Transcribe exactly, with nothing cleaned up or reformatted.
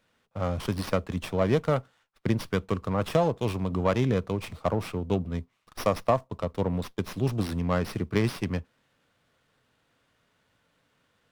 шестьдесят три человека. В принципе, это только начало, тоже мы говорили, это очень хороший, удобный состав, по которому спецслужбы, занимаясь репрессиями,